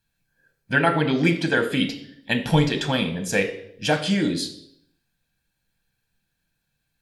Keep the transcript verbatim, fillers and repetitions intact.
They're not going to leap to their feet and point at Twain and say, "J'accuse."